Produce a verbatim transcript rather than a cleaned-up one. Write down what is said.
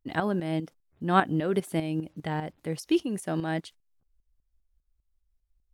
element, not noticing that they're speaking so much